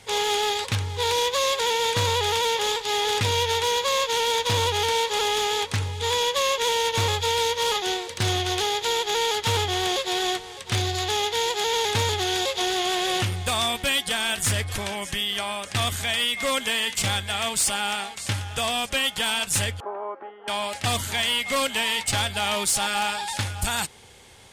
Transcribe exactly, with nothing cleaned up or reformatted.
کو بیاد آخی گل کلوسر دا بگرز کو بیاد آخی گل کلوسر